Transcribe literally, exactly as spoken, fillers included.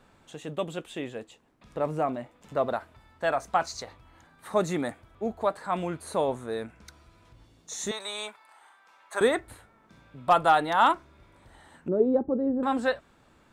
Muszę się dobrze przyjrzeć. Sprawdzamy. Dobra, teraz patrzcie. Wchodzimy. Układ hamulcowy, czyli tryb badania. No i ja podejrzewam, że